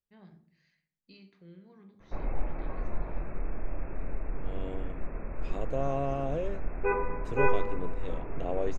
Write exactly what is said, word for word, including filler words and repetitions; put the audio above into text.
그러면 이 동물은 혹시 바다에 사나요? 어, 바다에 들어가기는 해요. 나와 있,